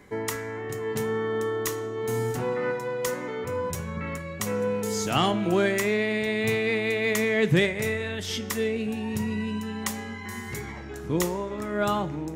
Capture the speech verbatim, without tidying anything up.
Somewhere there should be for all